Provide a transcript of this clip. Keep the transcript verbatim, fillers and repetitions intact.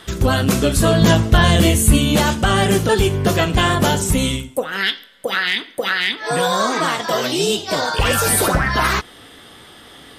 Cuando el sol aparecía, Bartolito cantaba así. Cuac, cuac, cuac. No, Bartolito, eso es un